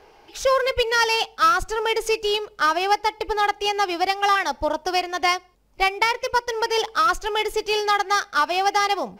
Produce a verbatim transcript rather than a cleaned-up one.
കിഷോറിന് പിന്നാലെ Aster Medicity team അവയവ തട്ടിപ്പ് നടത്തിയെന്ന വിവരങ്ങളാണ് പുറത്തുവരുന്നത്. രണ്ടായിരത്തി പത്തൊൻപതിൽ ആസ്റ്റർ മെഡിസിറ്റിയിൽ നടന്ന അവയവദാനവും